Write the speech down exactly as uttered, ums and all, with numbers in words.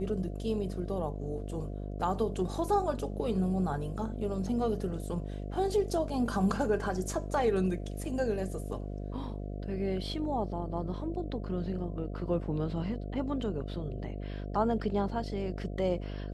이런 느낌이 들더라고. 좀 나도 좀 허상을 쫓고 있는 건 아닌가? 이런 생각이 들어서 좀 현실적인 감각을 다시 찾자 이런 느낌, 생각을 했었어. 되게 심오하다. 나는 한 번도 그런 생각을 그걸 보면서 해, 해본 적이 없었는데 나는 그냥 사실 그때